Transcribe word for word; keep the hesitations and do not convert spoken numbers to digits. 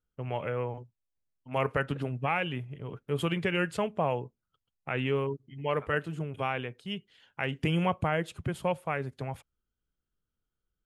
Eu, mo- eu moro perto de um vale, eu, eu sou do interior de São Paulo. Aí eu moro perto de um vale aqui, aí tem uma parte que o pessoal faz, aqui tem uma